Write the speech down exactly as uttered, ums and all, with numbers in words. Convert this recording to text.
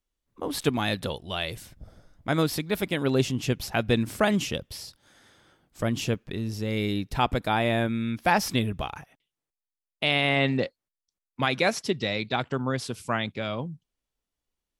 most of my adult life, my most significant relationships have been friendships. Friendship is a topic I am fascinated by. And my guest today, Doctor Marissa Franco,